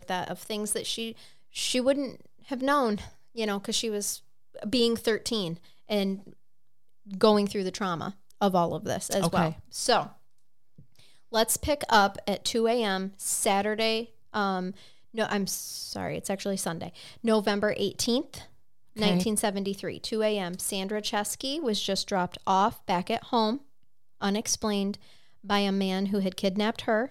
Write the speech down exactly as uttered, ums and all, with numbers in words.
that, of things that she she wouldn't have known, you know, because she was being thirteen and going through the trauma of all of this as okay. well. So let's pick up at two a.m. Saturday. Um, no, I'm sorry. It's actually Sunday, November eighteenth, okay. nineteen seventy-three, two a.m. Sandra Chesky was just dropped off back at home, unexplained, by a man who had kidnapped her